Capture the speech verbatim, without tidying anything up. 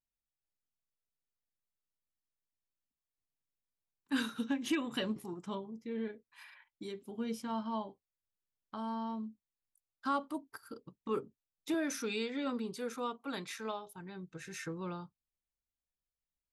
又很普通，就是也不会消耗。啊、它不可不就是属于日用品，就是说不能吃咯，反正不是食物咯。